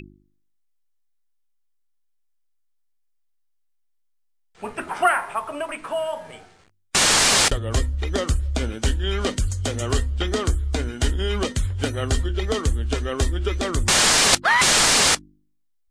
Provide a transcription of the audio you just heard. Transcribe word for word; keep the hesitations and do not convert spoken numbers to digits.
What the crap? How come nobody called me?